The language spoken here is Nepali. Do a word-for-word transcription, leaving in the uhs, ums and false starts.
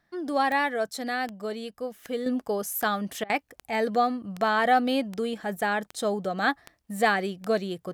द्वारा रचना गरिएको फिल्मको साउन्डट्र्याक एल्बम बाह्र मे दुई हजार चौधमा जारी गरिएको थियो।